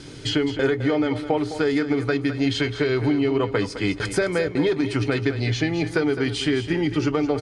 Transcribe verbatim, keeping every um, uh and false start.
regionem w Polsce, jednym z najbiedniejszych w Unii Europejskiej. Chcemy nie być już najbiedniejszymi, chcemy być tymi, którzy będą